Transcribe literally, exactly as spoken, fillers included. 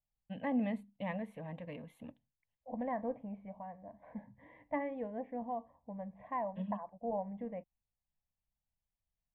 嗯，那你们两个喜欢这个游戏吗？我们俩都挺喜欢的，但是有的时候我们菜我们嗯哼。打不过，我们就得